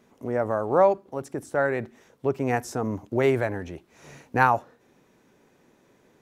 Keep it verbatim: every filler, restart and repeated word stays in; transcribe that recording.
We have our rope. Let's get started looking at some wave energy. Now,